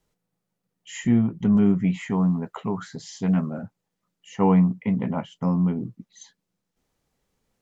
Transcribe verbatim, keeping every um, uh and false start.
to the movie showing the closest cinema showing international movies.